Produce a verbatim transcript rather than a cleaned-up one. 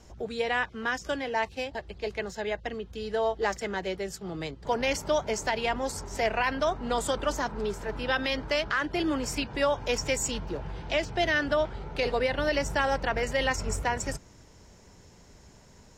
hubiera más tonelaje que el que nos había permitido la Semarnat en su momento. Con esto estaríamos cerrando nosotros administrativamente ante el municipio este sitio, esperando que el gobierno del estado a través de las instancias